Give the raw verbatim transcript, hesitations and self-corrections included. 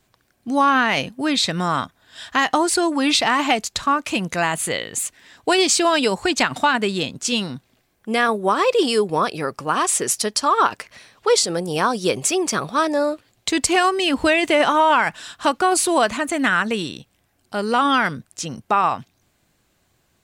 Why? 为什么？ I also wish I had talking glasses. 我也希望有会讲话的眼镜。Now, why do you want your glasses to talk? 为什么你要眼镜讲话呢？ To tell me where they are. 好告诉我它在哪里。Alarm, 警报。